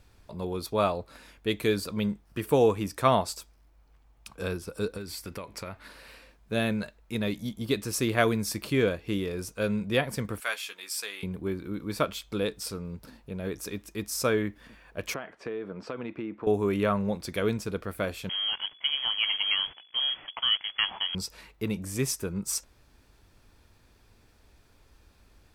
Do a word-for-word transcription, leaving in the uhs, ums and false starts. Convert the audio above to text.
Hartnell as well, because I mean, before he's cast as as the Doctor, then you know you, you get to see how insecure he is, and the acting profession is seen with with such glitz, and you know it's it's it's so attractive, and so many people who are young want to go into the profession. In existence,